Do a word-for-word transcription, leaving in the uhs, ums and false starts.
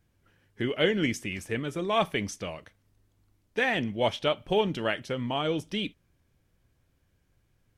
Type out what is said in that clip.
who only sees him as a laughingstock. Then washed-up porn director Miles Deep.